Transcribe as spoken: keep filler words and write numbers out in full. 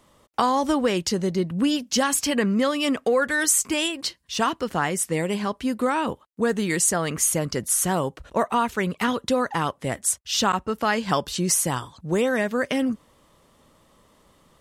all the way to the did we just hit a million orders stage? Shopify's there to help you grow. Whether you're selling scented soap or offering outdoor outfits, Shopify helps you sell wherever and